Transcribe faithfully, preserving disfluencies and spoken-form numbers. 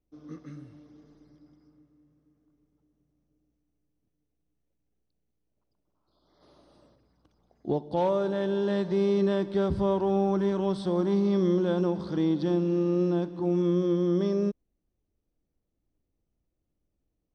وقال الذين كفروا لرسلهم لنخرجنكم من